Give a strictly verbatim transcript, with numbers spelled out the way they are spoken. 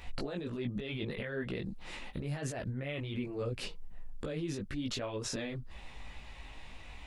splendidly big and arrogant, and he has that man-eating look, but he's a peach all the same.